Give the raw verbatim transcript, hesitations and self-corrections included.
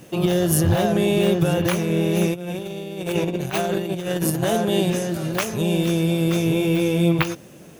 هرگز نمیبریم، هرگز نمیبریم.